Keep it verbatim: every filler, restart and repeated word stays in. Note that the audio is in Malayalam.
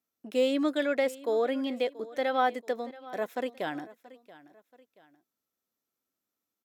ഗെയിമുകളുടെ സ്കോറിങ്ങിന്റെ ഉത്തരവാദിത്തവും റഫറിക്കാണ്.